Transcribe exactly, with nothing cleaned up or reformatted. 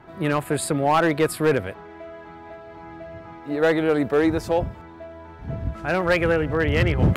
You know, if there's some water, he gets rid of it. You regularly bury this hole? I don't regularly bury any hole.